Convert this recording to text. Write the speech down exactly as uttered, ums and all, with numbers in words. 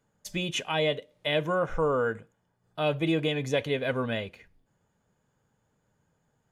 speech I had ever heard a video game executive ever make.